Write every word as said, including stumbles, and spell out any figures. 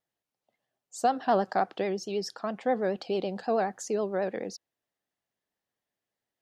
Some helicopters use contra-rotating coaxial rotors.